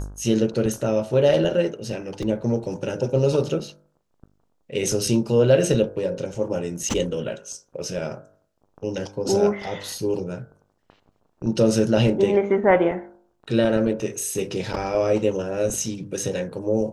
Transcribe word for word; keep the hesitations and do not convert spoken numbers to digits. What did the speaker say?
Si el doctor estaba fuera de la red, o sea, no tenía como contrato con nosotros, esos cinco dólares se le podían transformar en cien dólares. O sea, una cosa Ush, absurda. Entonces la gente innecesaria. claramente se quejaba y demás y pues eran como